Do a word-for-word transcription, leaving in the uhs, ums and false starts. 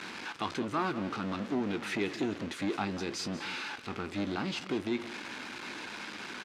Auch den Wagen kann man ohne Pferd irgendwie einsetzen, aber wie leicht bewegt